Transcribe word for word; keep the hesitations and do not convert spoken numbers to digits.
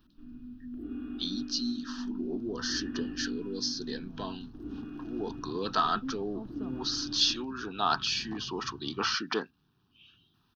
尼基弗罗沃市镇是俄罗斯联邦沃格达州乌斯秋日纳区所属的一个市镇。